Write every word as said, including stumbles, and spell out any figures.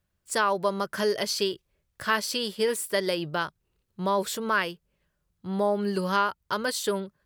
ꯆꯥꯎꯕ ꯃꯈꯜ ꯑꯁꯤ ꯈꯥꯁꯤ ꯍꯤꯜꯁꯇ ꯂꯩꯕ ꯃꯧꯁꯃꯥꯏ, ꯃꯧꯝꯂꯨꯍ ꯑꯃꯁꯨꯡ